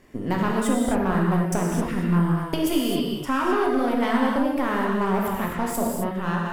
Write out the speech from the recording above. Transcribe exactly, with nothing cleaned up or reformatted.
นะคะเมื่อช่วงประมาณวันจันทร์ที่ผ่านมาตีสี่เช้ามืดเลยนะแล้วก็มีการไลฟ์ถ่ายทอดสดนะคะ